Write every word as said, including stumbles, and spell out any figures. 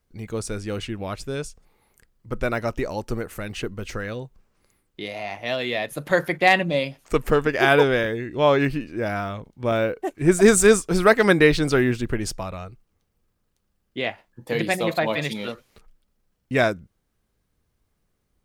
Nico says, yo, she'd watch this. But then I got the ultimate friendship betrayal. Yeah, hell yeah. It's the perfect anime. It's the perfect anime. Well, you, yeah. But his, his, his, his recommendations are usually pretty spot on. Yeah. Depending if I finish the... Yeah.